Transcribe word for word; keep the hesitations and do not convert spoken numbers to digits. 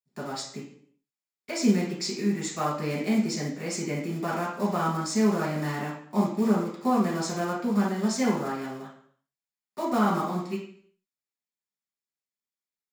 Esimerkiksi Yhdysvaltojen entisen presidentin Barack Obaman seuraajamäärä on pudonnut kolmellasadalla tuhannella seuraajalla. Obama on twi-